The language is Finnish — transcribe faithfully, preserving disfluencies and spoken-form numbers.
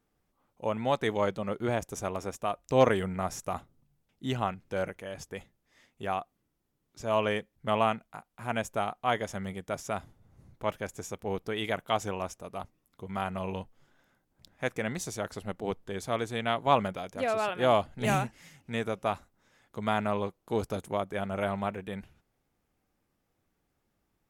on motivoitunut yhdestä sellaisesta torjunnasta ihan törkeästi. Ja se oli, me ollaan hänestä aikaisemminkin tässä podcastissa puhuttu Iker Kasillasta, kun mä en ollut, hetkinen, missä jaksossa me puhuttiin? Se oli siinä valmentajat jaksossa. Joo, valmentajat. Joo, niin, Joo. niin tota, kun mä en ollut kuusitoistavuotiaana Real Madridin